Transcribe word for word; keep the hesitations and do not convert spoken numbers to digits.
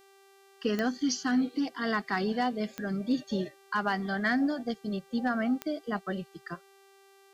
Quedó cesante a la caída de Frondizi, abandonando definitivamente la política.